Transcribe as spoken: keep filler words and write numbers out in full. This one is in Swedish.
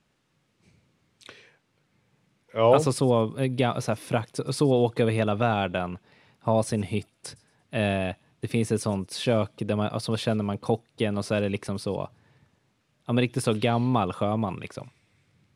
Ja. Alltså så, så, här, frakt, så åka över hela världen, ha sin hytt. Eh, det finns ett sånt kök där man, och så känner man kocken och så är det liksom så, ja men riktigt så gammal sjöman liksom.